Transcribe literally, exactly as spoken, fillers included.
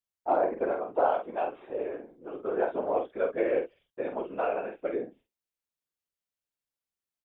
A ver, ¿qué te voy a contar? Al final, eh, nosotros ya somos, creo que tenemos una gran experiencia.